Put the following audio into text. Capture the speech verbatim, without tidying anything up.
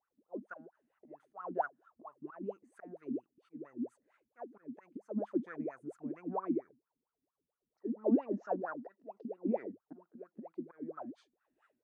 also and find out what money-savvy humans can do. Thank you so much for joining us this morning. How are you? Good morning, so yeah, good thinking on you. Good, thank you very much.